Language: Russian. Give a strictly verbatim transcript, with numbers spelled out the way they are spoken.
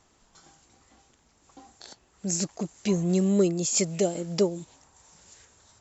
закупил не мы не седая дом